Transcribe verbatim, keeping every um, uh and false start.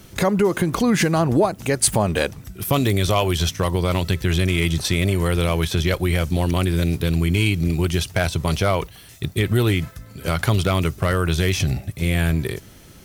come to a conclusion on what gets funded. Funding is always a struggle. I don't think there's any agency anywhere that always says, yeah, we have more money than, than we need and we'll just pass a bunch out. It, it really uh, comes down to prioritization. And